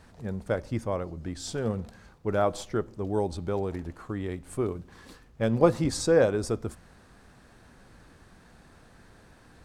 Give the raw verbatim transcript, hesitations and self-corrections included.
in fact he thought it would be soon, would outstrip the world's ability to create food. And what he said is that the